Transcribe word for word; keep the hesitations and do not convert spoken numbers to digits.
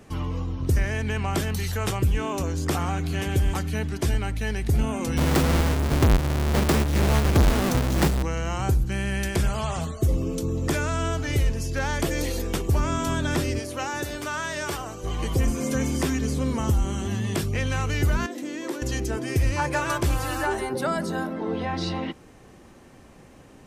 Hand in my hand because I'm yours. I can't, I can't pretend, I can't ignore you. I think you wanna know just where I've been. Oh, done being distracted. The one I need is right in my arms. Your kisses taste the sweetest with mine, and I'll be right here with you till the end. I got my peaches out in Georgia. Oh yeah, shit.